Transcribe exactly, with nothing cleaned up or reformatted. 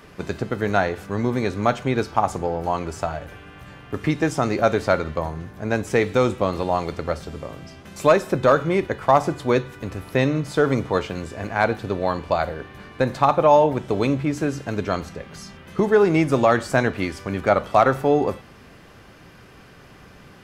with the tip of your knife, removing as much meat as possible along the side. Repeat this on the other side of the bone, and then save those bones along with the rest of the bones. Slice the dark meat across its width into thin serving portions and add it to the warm platter. Then top it all with the wing pieces and the drumsticks. Who really needs a large centerpiece when you've got a platter full of